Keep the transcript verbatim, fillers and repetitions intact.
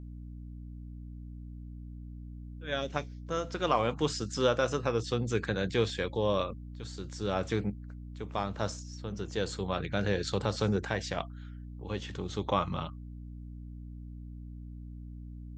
对啊，他他这个老人不识字啊，但是他的孙子可能就学过就识字啊，就就帮他孙子借书嘛。你刚才也说他孙子太小，不会去图书馆嘛。